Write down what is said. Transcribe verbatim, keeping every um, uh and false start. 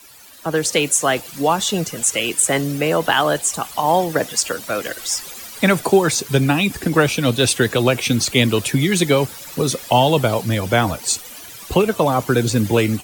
Other states like Washington State send mail ballots to all registered voters. And of course, the ninth Congressional District election scandal two years ago was all about mail ballots. Political operatives in Bladen